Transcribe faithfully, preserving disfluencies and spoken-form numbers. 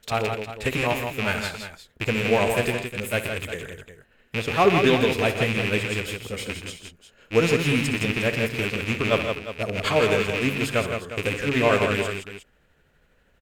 titled Taking Off the Mask, Becoming a More Authentic and Effective Educator. And so how do we build those life-changing relationships with our students? What is the key to begin connecting with kids on a deeper level that will empower them to believe and discover that they truly are their greatest